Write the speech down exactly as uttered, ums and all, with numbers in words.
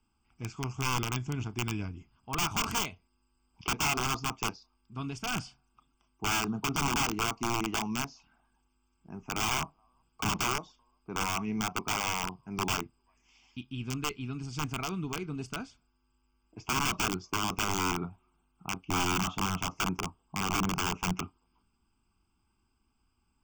Es Jorge Lorenzo y nos atiende ya allí. Hola, Jorge. ¿Qué tal? Buenas noches. ¿Dónde estás? Pues me encuentro muy mal. Llevo aquí ya un mes encerrado, como todos, pero a mí me ha tocado en Dubái. ¿Y, y dónde y dónde estás encerrado en Dubái? ¿Dónde estás? Estoy en un hotel, estoy en un hotel aquí más o menos al centro, a unos minutos del centro.